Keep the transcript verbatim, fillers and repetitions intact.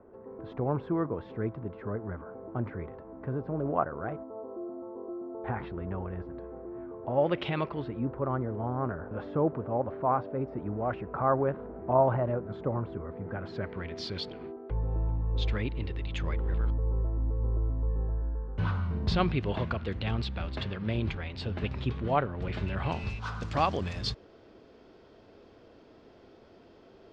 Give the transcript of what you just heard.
The storm sewer goes straight to the Detroit River, untreated, because it's only water, right? Actually, no, it isn't. All the chemicals that you put on your lawn, or the soap with all the phosphates that you wash your car with, all head out in the storm sewer if you've got a separated system. Straight into the Detroit River. Some people hook up their downspouts to their main drain so that they can keep water away from their home. The problem is,